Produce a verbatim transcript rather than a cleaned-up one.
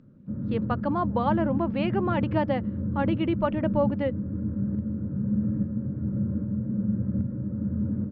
என் பக்கமா பால ரொம்ப வேகமா அடிக்காத, அடிக்கடி பட்டுட போகுது.